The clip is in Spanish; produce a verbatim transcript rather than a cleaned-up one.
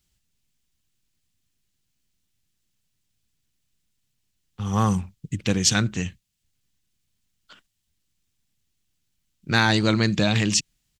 Ah, interesante. Nada, igualmente, Ángel.